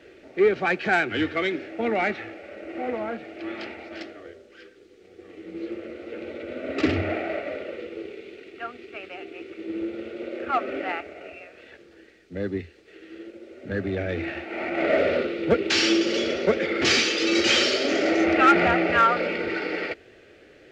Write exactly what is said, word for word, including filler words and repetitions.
If I can. Are you coming? All right. All right. Don't stay there, Nick. Come back here. Maybe. Maybe I... What? What? Stop that now, Nick.